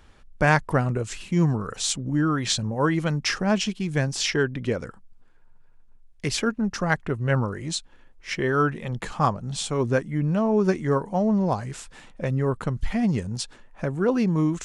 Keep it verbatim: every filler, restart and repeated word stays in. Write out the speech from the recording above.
background of humorous, wearisome, or even tragic events shared together. A certain tract of memories shared in common so that you know that your own life and your companions have really moved